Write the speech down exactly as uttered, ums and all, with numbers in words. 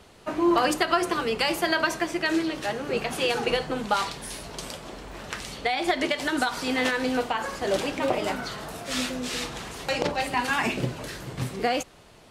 Pawis na pawis na kami. Guys, sa labas kasi kami nag-ano eh. Kasi ang bigat ng box. Dahil sa bigat ng box, yun na namin mapasok sa loob. Wait lang, kailan. Ay, okay na nga eh. Guys,